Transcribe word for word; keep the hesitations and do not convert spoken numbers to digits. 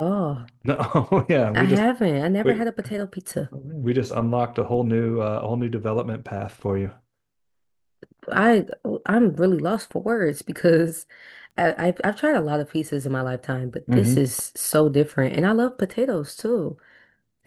Oh, No, yeah, I we just haven't. I never we had a potato pizza. we just unlocked a whole new uh, a whole new development path for you. I I'm really lost for words because I, I've I've tried a lot of pizzas in my lifetime, but this hmm is so different, and I love potatoes too.